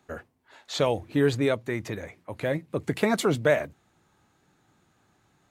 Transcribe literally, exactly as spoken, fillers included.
So here's the update today, okay? Look, the cancer is bad.